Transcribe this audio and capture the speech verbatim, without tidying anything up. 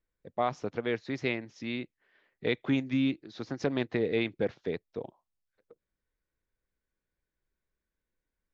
e passa attraverso i sensi e quindi sostanzialmente è imperfetto.